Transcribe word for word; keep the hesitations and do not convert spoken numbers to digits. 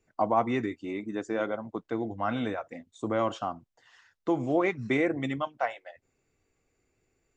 अब आप ये देखिए कि जैसे अगर हम कुत्ते को घुमाने ले जाते हैं सुबह और शाम, तो वो एक बेर मिनिमम टाइम है।